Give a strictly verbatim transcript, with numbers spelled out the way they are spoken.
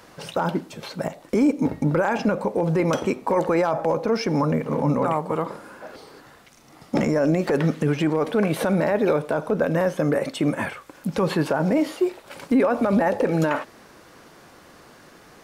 Stavit ću sve. I brašna, ovdje ima koliko ja potrošim, onoliko. Dobro. Jer nikad u životu nisam merila, tako da ne znam reći meru. To se zamesi i odmah metem na